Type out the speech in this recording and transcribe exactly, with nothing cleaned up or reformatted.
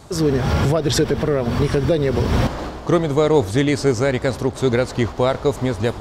В адрес этой программы никогда не было. Кроме дворов, взялись и за реконструкцию городских парков, мест для